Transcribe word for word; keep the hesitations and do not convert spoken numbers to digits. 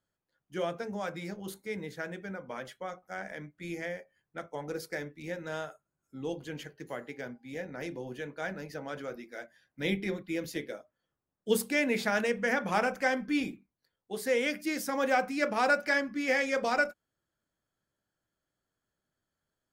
जो आतंकवादी है उसके निशाने पे ना भाजपा का एमपी है, ना कांग्रेस का एमपी है, ना लोक जनशक्ति पार्टी का एमपी है, ना ही बहुजन का है, ना ही समाजवादी का है, ना ही टीएमसी का। उसके निशाने पे है भारत का एमपी। उसे एक चीज समझ आती है, भारत का एमपी है ये, भारत